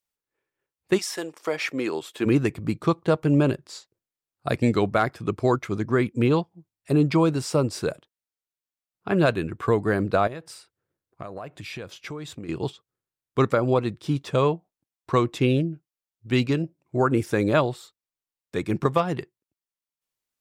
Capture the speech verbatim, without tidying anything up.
They send fresh meals to me that can be cooked up in minutes. I can go back to the porch with a great meal and enjoy the sunset. I'm not into program diets. I like the chef's choice meals, but if I wanted keto, protein, vegan, or anything else, they can provide it.